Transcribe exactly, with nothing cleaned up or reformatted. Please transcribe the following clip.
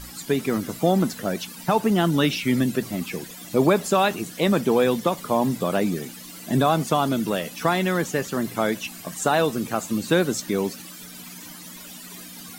speaker and performance coach, helping unleash human potential. Her website is emma doyle dot com dot a u. And I'm Simon Blair, trainer, assessor and coach of sales and customer service skills